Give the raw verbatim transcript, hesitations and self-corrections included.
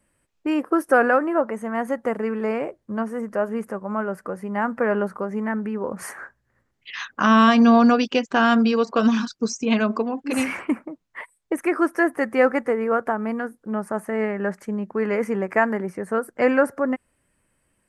Sí, justo, lo único que se me hace terrible, no sé si tú has visto cómo los cocinan, pero los cocinan vivos. Ay, no, no vi que estaban vivos cuando los pusieron, ¿cómo crees? Es que justo este tío que te digo también nos, nos hace los chinicuiles y le quedan deliciosos. Él los pone